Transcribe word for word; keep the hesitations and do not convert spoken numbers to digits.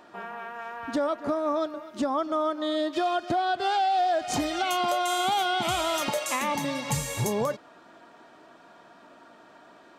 যখন জননী জঠরে ছিলাম আমি